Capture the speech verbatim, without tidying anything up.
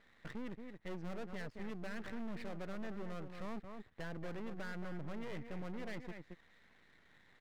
اخیر اظهارات تصویری برخی مشاوران دونالد ترامپ درباره برنامه‌های احتمالی رئیس